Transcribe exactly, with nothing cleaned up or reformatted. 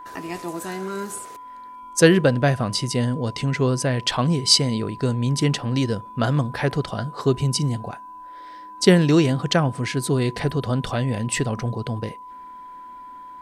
ありがとうございます。在日本的拜访期间，我听说在长野县有一个民间成立的满蒙开拓团和平纪念馆。见刘岩和丈夫是作为开拓团团员去到中国东北，